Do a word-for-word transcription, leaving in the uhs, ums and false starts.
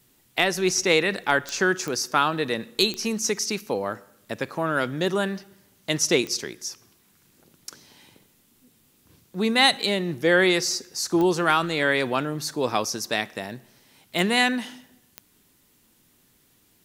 As we stated, our church was founded in eighteen sixty-four at the corner of Midland and State Streets. We met in various schools around the area, one-room schoolhouses back then, and then